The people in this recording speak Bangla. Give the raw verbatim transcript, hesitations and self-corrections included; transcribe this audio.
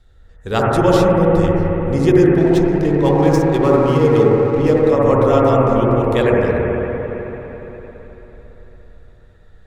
রাজ্যবাসীর মধ্যে নিজেদের পৌঁছে দিতে কংগ্রেস এবার নিয়ে এল প্রিয়াঙ্কা ভডরা গান্ধীর ওপর ক্যালেন্ডার।